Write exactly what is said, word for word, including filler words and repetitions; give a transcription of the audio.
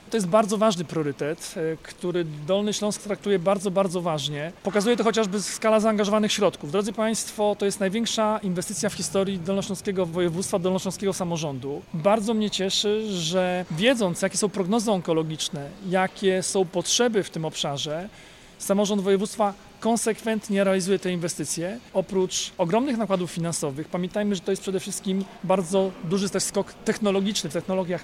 To jest bardzo ważny priorytet, który Dolny Śląsk traktuje bardzo, bardzo ważnie. Pokazuje to chociażby skala zaangażowanych środków. Drodzy Państwo, to jest największa inwestycja w historii Dolnośląskiego województwa, Dolnośląskiego samorządu. Bardzo mnie cieszy, że wiedząc, jakie są prognozy onkologiczne, jakie są potrzeby w tym obszarze, samorząd województwa konsekwentnie realizuje te inwestycje. Oprócz ogromnych nakładów finansowych, pamiętajmy, że to jest przede wszystkim bardzo duży też skok technologiczny w technologiach